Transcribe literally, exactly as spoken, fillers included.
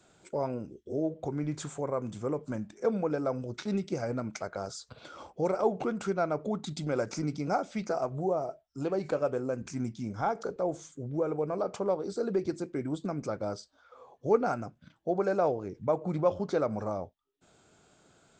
tswang ho Community Forum Development e mmolelang ho clinic ha ena motlakase hore a utlwe ntho ena na ko titimela clinicing ha fitla a bua le ba ikarabellang clinicing ha qeta ho bua le bona la thola hore e se le beketse pedi ho sena motlakase honana ho bolela hore bakudi ba kgutlela morao